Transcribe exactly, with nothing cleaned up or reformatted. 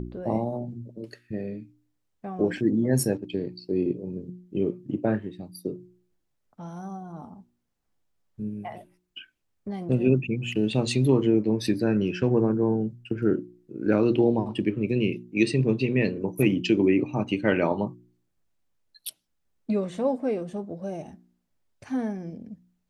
对，哦，OK，我让是 E S F J，所以我们有一半是相似的。啊，嗯，哎，那你就那你觉得平时像星座这个东西，在你生活当中就是聊得多吗？就比如说你跟你一个新朋友见面，你们会以这个为一个话题开始聊吗？有时候会，有时候不会，看。